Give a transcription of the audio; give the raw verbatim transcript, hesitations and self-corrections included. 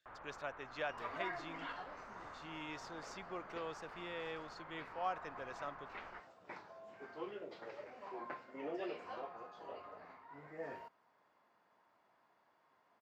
spre strategia de hedging și sunt sigur că o să fie un subiect foarte interesant pentru